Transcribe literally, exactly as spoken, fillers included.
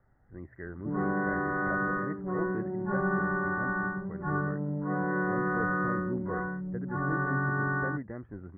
Something Scaramucci describes as capital, and it's also an investor in redemptions, according to Bloomberg. One source telling Bloomberg that the decision to suspend redemptions was